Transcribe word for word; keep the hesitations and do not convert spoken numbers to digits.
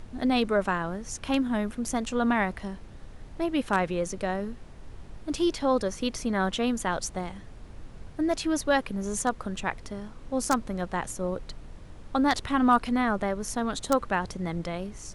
a neighbour of ours, came home from Central America, maybe five years ago, and he told us he'd seen our James out there, and that he was working as a subcontractor, or something of that sort, on that Panama Canal there was so much talk about in them days.